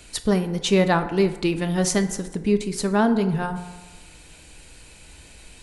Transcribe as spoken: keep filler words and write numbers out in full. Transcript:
It's plain that she had outlived even her sense of the beauty surrounding her.